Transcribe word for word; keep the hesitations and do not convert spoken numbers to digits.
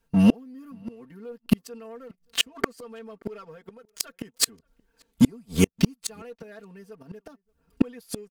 म मेरो modular kitchen order छोटो समयमा पुरा भएकोमा चकित छु। यो यति चाँडै तयार हुनेछ भन्ने त मैले सोचेकै